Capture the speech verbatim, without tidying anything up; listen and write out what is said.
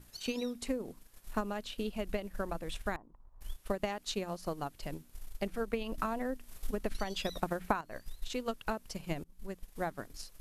She knew, too, how much he had been her mother's friend. For that she also loved him, and for being honored with the friendship of her father, she looked up to him with reverence.